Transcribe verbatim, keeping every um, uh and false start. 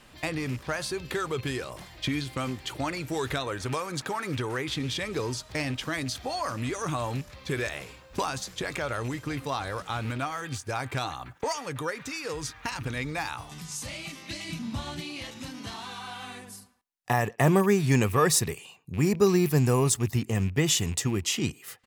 and impressive curb appeal. Choose from twenty-four colors of Owens Corning Duration shingles and transform your home today. Plus, check out our weekly flyer on Menards dot com for all the great deals happening now. Save big money at Menards. At Emory University, we believe in those with the ambition to achieve,